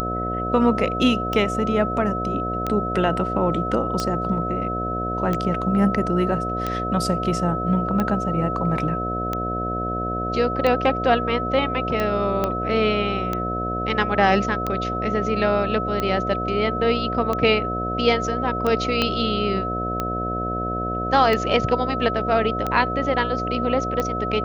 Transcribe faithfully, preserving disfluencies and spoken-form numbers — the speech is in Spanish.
Como que, ¿y qué sería para ti tu plato favorito? O sea, como que cualquier comida que tú digas, no sé, quizá nunca me cansaría de comerla. Yo creo que actualmente me quedo eh, enamorada del sancocho. Ese sí lo, lo podría estar pidiendo y como que pienso en sancocho y, y no, es, es como mi plato favorito. Antes eran los frijoles, pero siento que